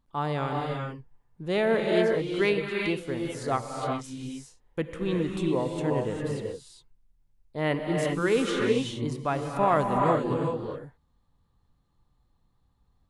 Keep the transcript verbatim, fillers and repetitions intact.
Ion. There is a great difference, Socrates, between the two alternatives. And inspiration is by far the nobler.